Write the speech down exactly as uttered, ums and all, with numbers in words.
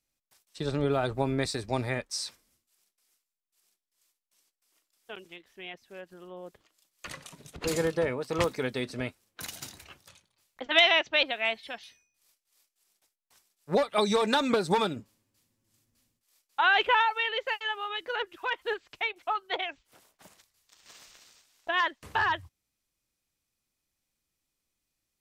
She doesn't realise one misses, one hits. Don't jinx me, I swear to the Lord. What are you gonna do? What's the Lord gonna do to me? It's a bit of space, okay? Shush. What? Oh, your numbers, woman! I can't really say that, woman, because I'm trying to escape from this! Bad, bad!